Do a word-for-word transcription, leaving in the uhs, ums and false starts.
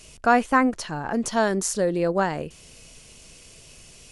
Guy thanked her and turned slowly away.